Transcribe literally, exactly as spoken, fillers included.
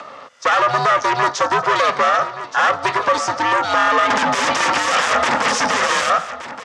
చాలా మంది ఆ టైంలో చదువుకోలేక ఆర్థిక పరిస్థితుల్లో మాలాంటి పరిస్థితుల్లో